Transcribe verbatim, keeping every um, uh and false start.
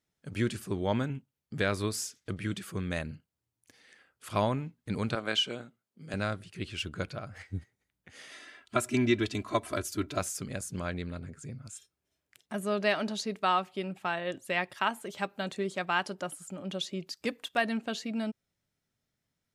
A Beautiful Woman versus A Beautiful Man. Frauen in Unterwäsche, Männer wie griechische Götter. Was ging dir durch den Kopf, als du das zum ersten Mal nebeneinander gesehen hast? Also der Unterschied war auf jeden Fall sehr krass. Ich habe natürlich erwartet, dass es einen Unterschied gibt bei den verschiedenen